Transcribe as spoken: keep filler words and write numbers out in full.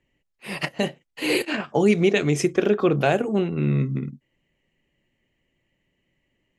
Uy, mira, me hiciste recordar un,